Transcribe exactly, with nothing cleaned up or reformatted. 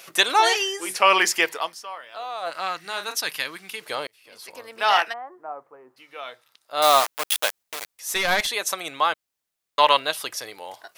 Didn't I? We totally skipped it. I'm sorry. Oh, uh, uh, no, that's okay. We can keep going if you guys Is it want. Gonna be no, Batman? No, please. You go. Uh, what should I... See, I actually had something in mind. Not on Netflix anymore.